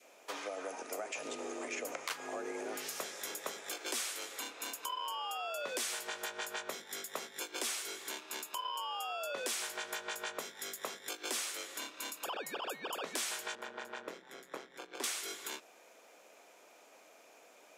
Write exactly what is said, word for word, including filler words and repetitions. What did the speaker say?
I read the directions. I'm pretty sure that's the party, you know?